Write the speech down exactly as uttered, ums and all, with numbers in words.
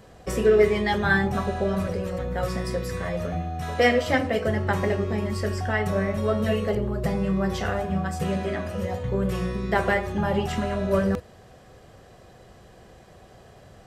Siguro within a month, makukuha mo din yung one thousand subscriber. Pero syempre, kung nagpapalago kayo ng subscriber, huwag nyo rin kalimutan yung watch hour nyo kasi yun din ang mahirap kunin. Dapat ma-reach mo yung goal ng